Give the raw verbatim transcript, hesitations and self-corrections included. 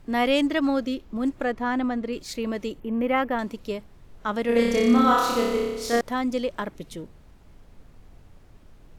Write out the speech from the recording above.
നരേന്ദ്രമോദി മുൻ പ്രധാനമന്ത്രി ശ്രീമതി ഇന്ദിരാഗാന്ധിക്ക് അവരുടെ ജന്മവാർഷികത്തിൽ ശ്രദ്ധാഞ്ജലി അർപ്പിച്ചു.